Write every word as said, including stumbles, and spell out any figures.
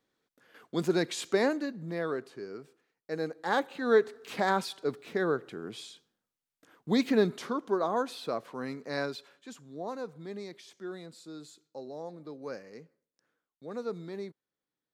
With an expanded narrative and an accurate cast of characters, we can interpret our suffering as just one of many experiences along the way, one of the many